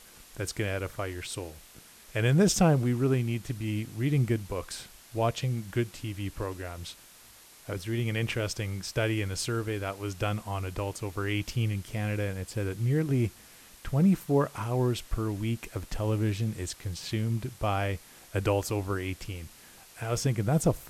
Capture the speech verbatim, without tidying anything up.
that's going to edify your soul. And in this time, we really need to be reading good books, watching good T V programs. I was reading an interesting study in a survey that was done on adults over eighteen in Canada, and it said that nearly twenty-four hours per week of television is consumed by adults over eighteen. And I was thinking that's a